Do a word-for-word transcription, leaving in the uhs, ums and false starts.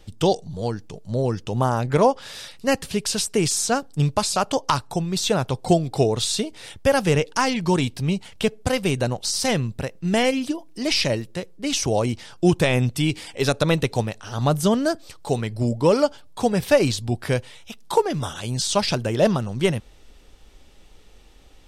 molto molto magro. Netflix stessa in passato ha commissionato concorsi per avere algoritmi che prevedano sempre meglio le scelte dei suoi utenti, esattamente come Amazon, come Google, come Facebook. E come mai in Social Dilemma non viene